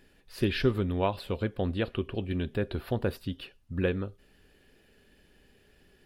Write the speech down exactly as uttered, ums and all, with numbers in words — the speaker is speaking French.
Ses cheveux noirs se répandirent autour d'une tête fantastique, blême.